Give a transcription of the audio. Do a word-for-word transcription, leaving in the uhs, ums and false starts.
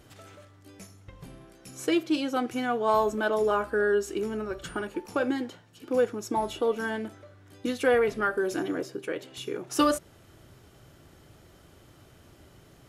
Safety ease on piano walls, metal lockers, even electronic equipment. Keep away from small children. Use dry erase markers and erase with dry tissue. So it's